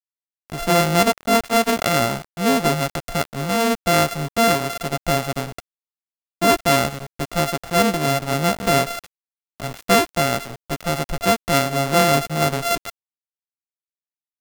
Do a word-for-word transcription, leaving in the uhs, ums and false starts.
Before another four thousand hours, you will have to put nine thousand dollars to the president. four thousand because a tumbler will not work, and four thousand because a projectile will rise more than